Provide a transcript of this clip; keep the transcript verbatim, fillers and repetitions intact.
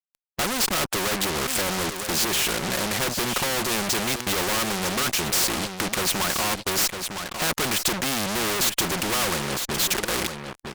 I was not the regular family physician and had been called in to meet the alarming emergency because my office happened to be nearest to the dwelling of Mister A.